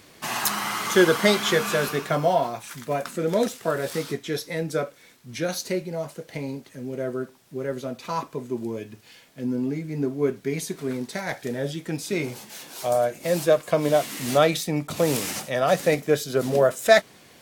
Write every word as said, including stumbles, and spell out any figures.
to the paint chips as they come off, but for the most part I think it just ends up just taking off the paint and whatever whatever's on top of the wood, and then leaving the wood basically intact. And as you can see, uh, ends up coming up nice and clean. And I think this is a more effective